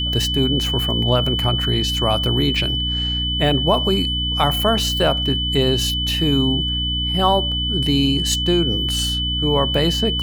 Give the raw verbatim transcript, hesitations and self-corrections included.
The students were from eleven countries throughout the region. And what we, our first step is to help the students who are basically